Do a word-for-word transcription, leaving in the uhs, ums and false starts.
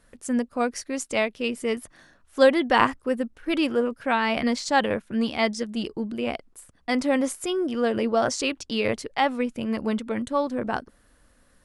and the corkscrew staircases, flirted back with a pretty little cry and a shudder from the edge of the oubliettes, and turned a singularly well-shaped ear to everything that Winterbourne told her about